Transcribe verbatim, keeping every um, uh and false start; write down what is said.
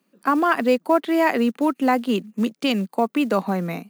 ᱟᱢᱟᱜ ᱨᱮᱠᱚᱨᱰ ᱨᱮᱭᱟᱜ ᱨᱤᱯᱳᱨᱴ ᱞᱟᱹᱜᱤᱫ ᱢᱤᱫᱴᱟᱝ ᱠᱚᱯᱤ ᱫᱚᱦᱚᱭ ᱢᱮ ᱾